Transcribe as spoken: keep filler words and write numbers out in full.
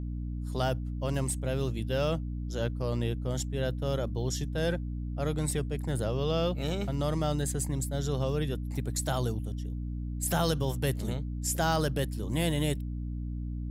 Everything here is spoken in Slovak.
chlap o ňom spravil video, že ako on je konšpirátor a bullshitter a Rogan si ho pekne zavolal mm-hmm. a normálne sa s ním snažil hovoriť a typek stále útočil. Stále bol v betli. Mm-hmm. Stále betlil. Nie, nie, nie.